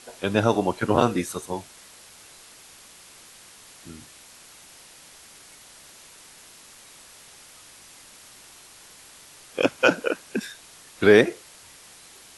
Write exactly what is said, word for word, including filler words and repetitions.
연애하고 뭐 결혼하는 데 있어서. 음. 그래?